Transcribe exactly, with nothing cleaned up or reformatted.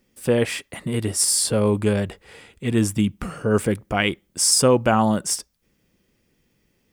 fish, and it is so good. It is the perfect bite, so balanced.